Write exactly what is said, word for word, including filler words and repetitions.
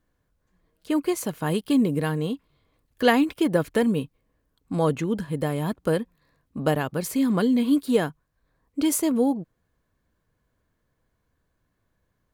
کیونکہ صفائی کے نگراں نے کلائنٹ کے دفتر میں موجود ہدایات پر برابر سے عمل نہیں کیا جس سے وہ